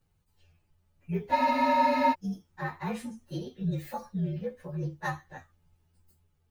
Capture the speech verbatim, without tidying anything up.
Le pape y a ajouté une formule pour les papes.